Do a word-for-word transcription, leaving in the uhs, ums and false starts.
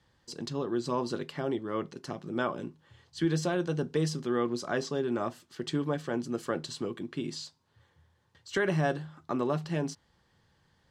until it resolves at a county road at the top of the mountain, so we decided that the base of the road was isolated enough for two of my friends in the front to smoke in peace. Straight ahead, on the left-hand